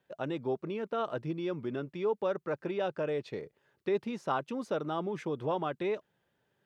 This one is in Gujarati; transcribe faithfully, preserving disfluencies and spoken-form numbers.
અને ગોપનીયતા અધિનિયમ વિનંતીઓ પર પ્રક્રિયા કરે છે, તેથી સાચું સરનામું શોધવા માટે